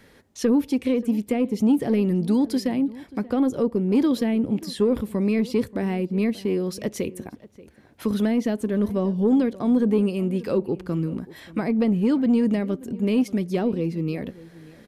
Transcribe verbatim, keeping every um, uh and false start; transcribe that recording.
Zo hoeft je creativiteit dus niet alleen een doel te zijn, maar kan het ook een middel zijn om te zorgen voor meer zichtbaarheid, meer sales, et cetera. Volgens mij zaten er nog wel honderd andere dingen in die ik ook op kan noemen. Maar ik ben heel benieuwd naar wat het meest met jou resoneerde.